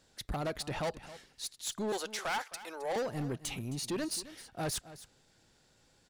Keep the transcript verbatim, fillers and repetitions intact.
products to help schools attract, enroll, and retain students. Uh,